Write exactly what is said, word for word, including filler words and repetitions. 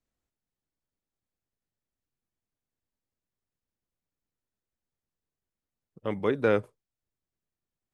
Uma boa ideia.